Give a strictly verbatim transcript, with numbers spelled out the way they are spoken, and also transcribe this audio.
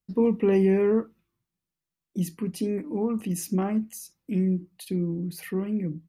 A baseball player is putting all his might into throwing a